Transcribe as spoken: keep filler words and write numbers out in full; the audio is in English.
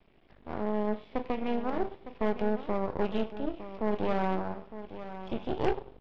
uh, second level for the for O J T for their C C A.